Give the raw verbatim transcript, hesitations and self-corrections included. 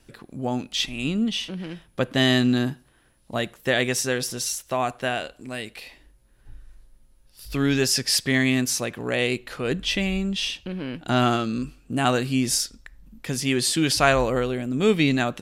won't change. Mm-hmm. But then like there, I guess there's this thought that like through this experience, like Ray could change. Mm-hmm. Um, now that he's, because he was suicidal earlier in the movie, now